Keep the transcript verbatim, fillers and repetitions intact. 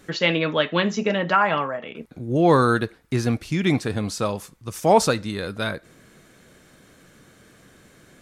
understanding of, like, when's he going to die already? Ward is imputing to himself the false idea that